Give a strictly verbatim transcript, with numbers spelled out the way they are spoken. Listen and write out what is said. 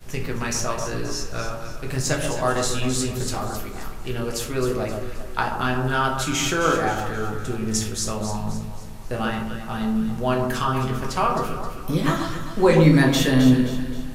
think of myself as uh, a conceptual artist using photography now. You know, it's really like, I, I'm not too sure after doing this for so long that I'm, I'm one kind of photographer. Yeah. When you mentioned